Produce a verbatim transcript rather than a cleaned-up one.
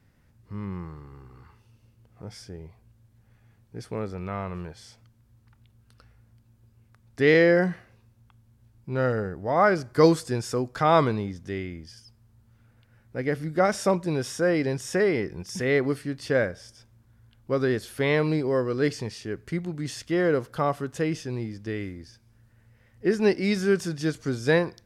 Hmm. Let's see. This one is anonymous. Dear Nerd, why is ghosting so common these days? Like, if you got something to say, then say it, and say it with your chest. Whether it's family or a relationship, people be scared of confrontation these days. Isn't it easier to just present